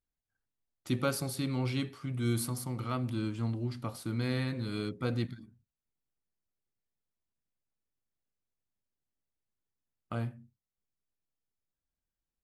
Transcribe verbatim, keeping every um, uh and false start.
T'es pas censé manger plus de cinq cents grammes de viande rouge par semaine, euh, pas des... Ouais.